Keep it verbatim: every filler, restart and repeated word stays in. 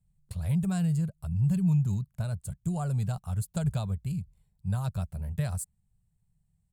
client manager అందరి ముందు తన జట్టు వాళ్ళ మీద అరుస్తాడు కాబట్టి నాకతనంటే అస్